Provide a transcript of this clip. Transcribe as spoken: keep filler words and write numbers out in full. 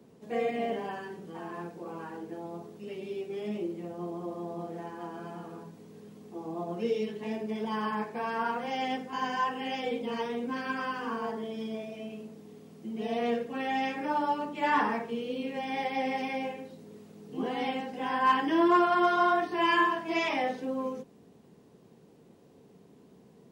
Esperanza cuando climen llora. Oh Virgen de la cabeza, reina y madre del pueblo que aquí ves, muéstranos a Jesús.